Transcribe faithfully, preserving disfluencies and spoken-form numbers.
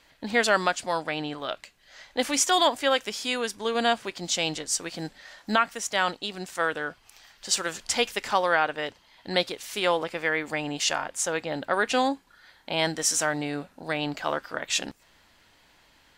And here's our much more rainy look. And if we still don't feel like the hue is blue enough, we can change it. So we can knock this down even further to sort of take the color out of it and make it feel like a very rainy shot. So again, original, and this is our new rain color correction.